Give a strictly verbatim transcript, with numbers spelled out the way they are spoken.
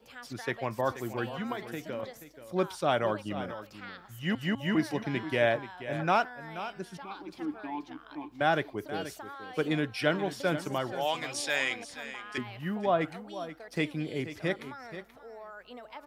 to Saquon Barkley, where you might take a flip side argument. You you you is looking to get, and not and not this is not like you're dogmatic with this, but in a general sense, am I wrong in saying that you like taking a pick